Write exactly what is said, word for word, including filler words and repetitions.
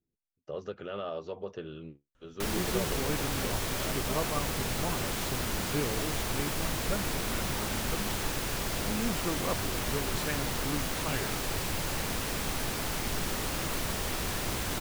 انت قصدك ان انا اظبط النزول وكده ولا بالضبط، وأيضًا اظبط راح تستغرب في معظم some bills made by chemical manufacturers and use the rubber until the sand grew tired.